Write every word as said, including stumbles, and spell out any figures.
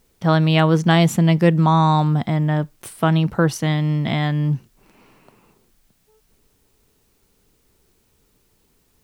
telling me I was nice and a good mom and a funny person, and